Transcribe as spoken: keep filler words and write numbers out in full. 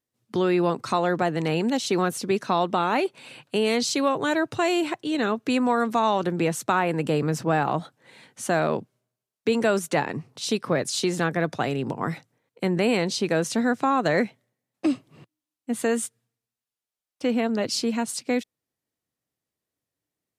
Bluey won't call her by the name that she wants to be called by, and she won't let her play, you know, be more involved and be a spy in the game as well. So Bingo's done. She quits. She's not going to play anymore. And then she goes to her father and says to him that she has to go